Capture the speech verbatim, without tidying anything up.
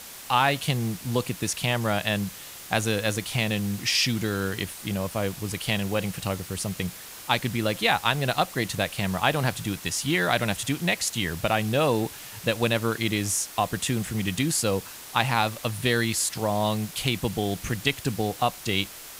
I can look at this camera and as a as a Canon shooter, if you know if I was a Canon wedding photographer or something, I could be like, yeah, I'm going to upgrade to that camera. I don't have to do it this year. I don't have to do it next year. But I know that whenever it is opportune for me to do so, I have a very strong, capable, predictable update